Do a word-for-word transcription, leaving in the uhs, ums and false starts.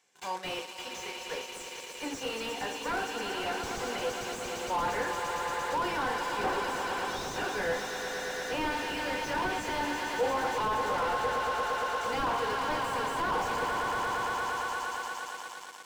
Homemade pixie plates containing as much medium to make water, bouillon cubes, sugar, and either gelatin or agua. Now for the plates themselves.